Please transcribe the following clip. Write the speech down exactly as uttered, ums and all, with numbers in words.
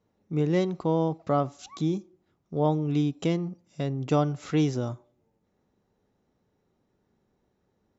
Milenko Prvacki Wong Lin Ken and John Fraser